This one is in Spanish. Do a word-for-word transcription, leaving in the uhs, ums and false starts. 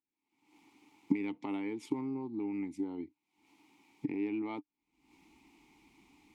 Mira, para él son los lunes, Gaby. Él va